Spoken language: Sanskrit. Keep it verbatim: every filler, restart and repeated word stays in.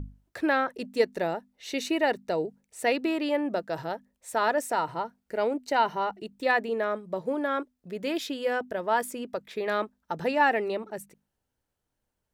ख्ना इत्यत्र शिशिरर्तौ सैबेरियन् बकः, सारसाः, क्रौञ्चाः इत्यादीनां बहूनां विदेशीय प्रवासी पक्षिणाम् अभयारण्यम् अस्ति।